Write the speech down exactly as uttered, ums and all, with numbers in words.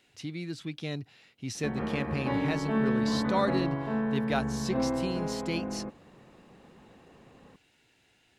T V this weekend. He said the campaign hasn't really started. They've got sixteen states